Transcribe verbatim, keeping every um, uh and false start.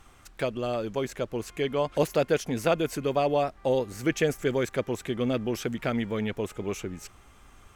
Dla Wojska Polskiego ostatecznie zadecydowała o zwycięstwie Wojska Polskiego nad bolszewikami w wojnie polsko-bolszewickiej.